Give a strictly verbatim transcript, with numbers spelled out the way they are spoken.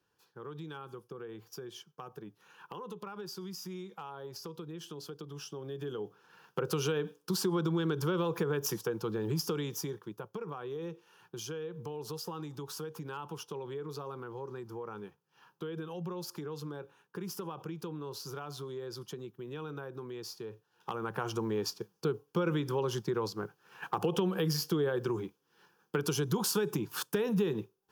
rodina, do ktorej chceš patriť. A ono to práve súvisí aj s touto dnešnou svetodušnou nedeľou. Pretože tu si uvedomujeme dve veľké veci v tento deň v histórii cirkvi. Tá prvá je, že bol zoslaný Duch Svätý na apoštolov v Jeruzaleme v Hornej dvorane. To je jeden obrovský rozmer. Kristova prítomnosť zrazu je s učeníkmi nielen na jednom mieste, ale na každom mieste. To je prvý dôležitý rozmer. A potom existuje aj druhý. Pretože Duch Svätý v ten deň